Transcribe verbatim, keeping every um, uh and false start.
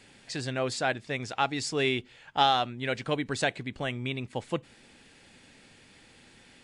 X's and O's side of things. Obviously, um, you know, Jacoby Brissett could be playing meaningful football.